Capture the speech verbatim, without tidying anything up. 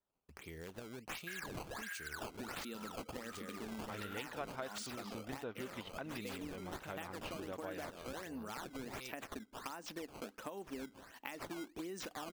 that would change the creature would be able to prepare to begin. Eine Lenkradheizung ist im Winter wirklich angenehm, wenn man keine Handschuhe dabei hat. Aaron Rodgers tested positive for COVID as he is on